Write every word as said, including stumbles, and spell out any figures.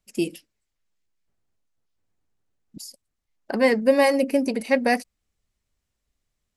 كتير. بس- طب بما انك انت بتحبي اكل